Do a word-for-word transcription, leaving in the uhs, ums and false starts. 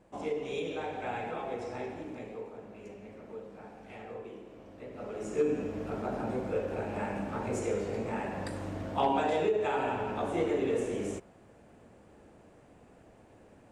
เช่นนี้ร่างกายก็เอาไปใช้ที่ไมโทคอนเดรียในกระบวนการแอโรบิกเมตาบอลิซึมแล้วก็ทำให้เกิดพลังงานทำให้เซลล์ใช้งานออกมาในเลือดดำออกซิเจนก็จะเหลือสี่